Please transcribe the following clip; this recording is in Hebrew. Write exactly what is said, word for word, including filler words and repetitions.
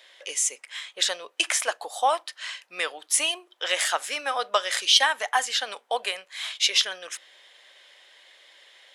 עסק. יש לנו איקס לקוחות, מרוצים, רחבים מאוד ברכישה, ואז יש לנו עוגן שיש לנו